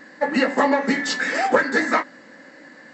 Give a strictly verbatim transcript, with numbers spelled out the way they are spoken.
We are from a beach when things are